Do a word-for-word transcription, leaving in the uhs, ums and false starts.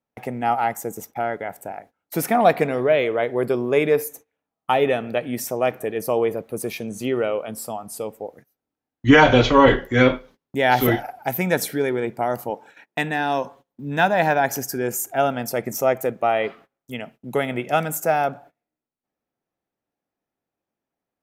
I can now access this paragraph tag. So it's kind of like an array, right, where the latest item that you selected is always at position zero and so on and so forth. Yeah, that's right. Yeah. Yeah, I, th I think that's really, really powerful. And now, now that I have access to this element, so I can select it by, you know, going in the Elements tab,